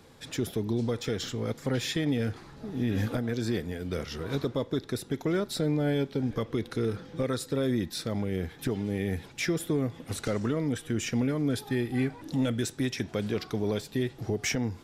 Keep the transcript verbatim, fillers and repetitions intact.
Чувство глубочайшего отвращения и омерзения даже. Это попытка спекуляции на этом, попытка растравить самые темные чувства, оскорбленности, ущемленности и обеспечить поддержку властей. В общем,